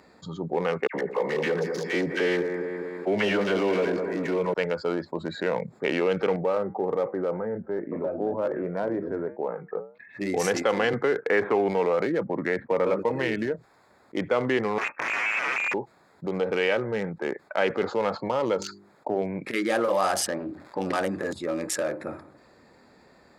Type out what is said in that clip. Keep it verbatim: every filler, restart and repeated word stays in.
Se supone que mi familia necesite un millón de dólares y yo no tenga esa disposición. Que yo entre a un banco rápidamente y lo coja y nadie se dé cuenta. Sí, honestamente, sí. Eso uno lo haría porque es para la familia y también uno donde realmente hay personas malas con que ya lo hacen con mala intención, exacto.